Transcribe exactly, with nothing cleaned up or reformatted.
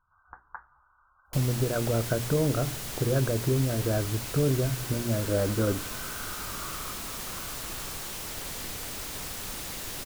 Omugyera gwa Katonga guri ahagati y'enyanja ya Victoria n'enyanja ya George.